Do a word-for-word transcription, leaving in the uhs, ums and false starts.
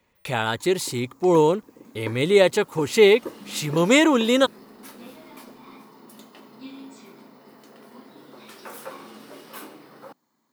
खेळाचेर शेक पळोवन एमेलियाच्या खोशेक शीममेर उरली ना.